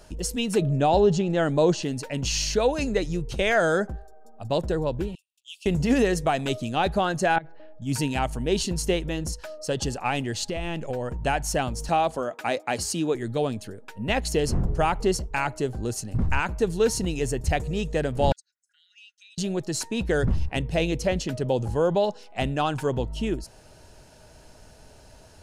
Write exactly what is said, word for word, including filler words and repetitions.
This means acknowledging their emotions and showing that you care about their well-being. You can do this by making eye contact, using affirmation statements such as I understand, or that sounds tough, or I, I see what you're going through. Next is practice active listening. Active listening is a technique that involves engaging with the speaker and paying attention to both verbal and nonverbal cues.